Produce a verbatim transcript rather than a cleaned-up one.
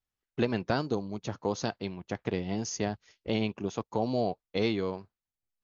implementando muchas cosas y muchas creencias, e incluso cómo ellos